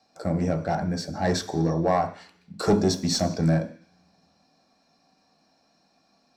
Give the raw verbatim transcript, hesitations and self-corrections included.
Couldn't we have gotten this in high school, or why? Could this be something that